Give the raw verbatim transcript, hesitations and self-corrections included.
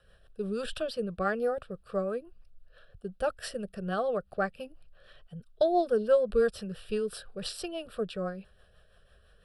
The roosters in the barnyard were crowing, the ducks in the canal were quacking, and all the little birds in the fields were singing for joy.